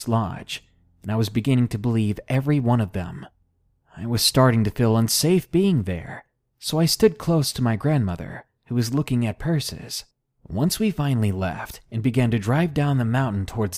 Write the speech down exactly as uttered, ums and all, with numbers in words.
lodge, and I was beginning to believe every one of them. I was starting to feel unsafe being there, so I stood close to my grandmother, who was looking at purses. Once we finally left and began to drive down the mountain towards